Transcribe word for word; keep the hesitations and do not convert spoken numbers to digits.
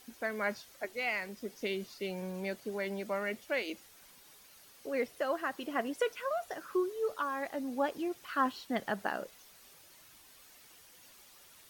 so much again to teaching Milky Way Newborn Retreat. We're so happy to have you. So tell us who you are and what you're passionate about.